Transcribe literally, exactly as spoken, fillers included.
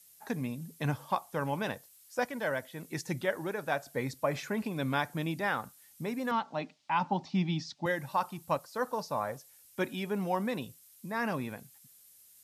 could mean in a hot thermal minute. Second direction is to get rid of that space by shrinking the Mac Mini down. Maybe not like Apple T V squared hockey puck circle size, but even more mini, nano even.